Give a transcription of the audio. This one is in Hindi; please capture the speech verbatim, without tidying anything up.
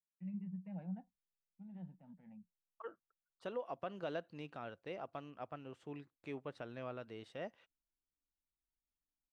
ट्रेनिंग दे सकते हैं भाई उन्हें, क्यों नहीं दे सकते हम ट्रेनिंग। और चलो अपन गलत नहीं करते, अपन अपन उसूल के ऊपर चलने वाला देश है।